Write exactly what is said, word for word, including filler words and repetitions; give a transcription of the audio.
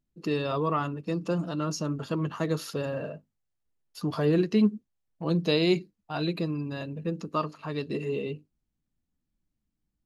عبارة عن انك انت انا مثلا بخمن حاجة في في مخيلتي، وانت ايه عليك ان انك انت تعرف الحاجة دي هي ايه.